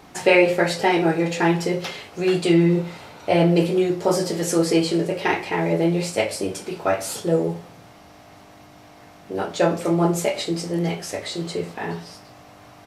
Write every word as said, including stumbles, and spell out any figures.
The very first time, or you're trying to redo, um, make a new positive association with the cat carrier, then your steps need to be quite slow. Not jump from one section to the next section too fast.